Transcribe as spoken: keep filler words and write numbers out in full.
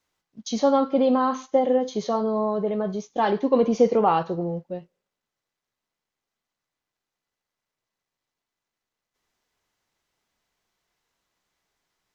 Ci sono anche dei master, ci sono delle magistrali. Tu come ti sei trovato comunque?